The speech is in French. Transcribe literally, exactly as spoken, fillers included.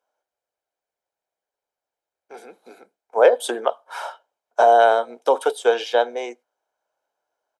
Mmh mh, mmh mh. Ouais, absolument. Hem, donc toi, tu as jamais